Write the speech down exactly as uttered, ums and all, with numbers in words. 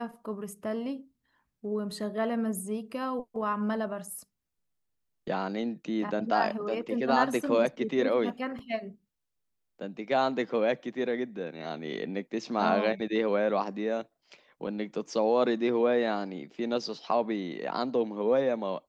في كوبري ستانلي، ومشغلة مزيكا وعمالة برسم. يعني انت ده يعني انت ع- بقى ده انت هوايتي ان كده انا عندك ارسم هوايات بس كتير يكون في قوي. مكان حلو. ده انت كده عندك هوايات كتيرة جدا، يعني انك تسمع اه. اغاني دي هواية لوحديها، وانك تتصوري دي هواية. يعني في ناس اصحابي عندهم هواية ما